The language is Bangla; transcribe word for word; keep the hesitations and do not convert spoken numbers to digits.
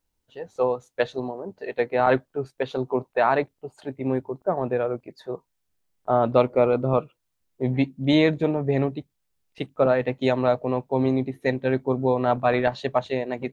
সো স্পেশাল মোমেন্ট, এটাকে আরেকটু স্পেশাল করতে, আরেকটু স্মৃতিময় করতে আমাদের আরো কিছু আহ দরকার। ধর বি- বিয়ের জন্য ভেন্যু ঠিক ঠিক করা, এটা কি আমরা কোনো কমিউনিটি সেন্টারে করব, না বাড়ির আশেপাশে, নাকি